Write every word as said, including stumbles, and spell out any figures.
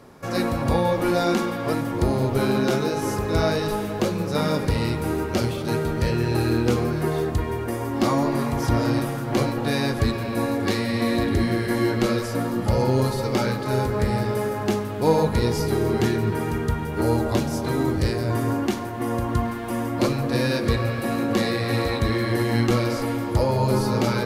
In Oberland und Hobel alles gleich, unser Weg leuchtet hell durch Raum und Zeit, und der Wind weht übers große weite Meer. Wo gehst du hin, wo kommst du her? Und der Wind